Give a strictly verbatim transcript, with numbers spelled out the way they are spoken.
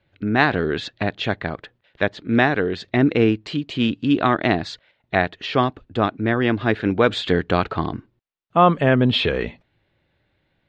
MATTERS at checkout. That's Matters, M A T T E R S, at shop dot merriam dash webster dot com. I'm Ammon Shea.